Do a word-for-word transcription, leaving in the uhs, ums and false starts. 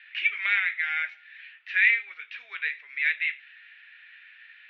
Keep in mind, guys, today was a tour day for me. I did